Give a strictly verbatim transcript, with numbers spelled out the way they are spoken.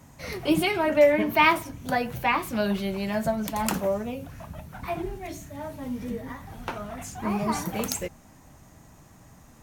They seem like they're in fast, like fast motion. You know, someone's fast forwarding. I've never saw them do that before. It's the most basic.